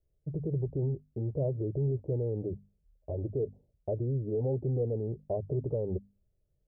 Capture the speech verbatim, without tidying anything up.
Ticket booking ఇంకా waiting లిస్ట్లోనే ఉంది, అందుకే అది ఏమవుతుందోనని ఆతృతగా ఉంది.